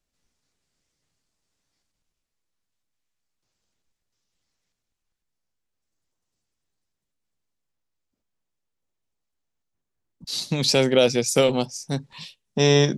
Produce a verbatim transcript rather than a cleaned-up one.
Muchas gracias, Tomás. Eh,